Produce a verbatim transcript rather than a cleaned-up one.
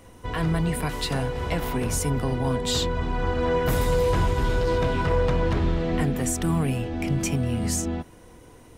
and manufacture every single watch. And the story continues.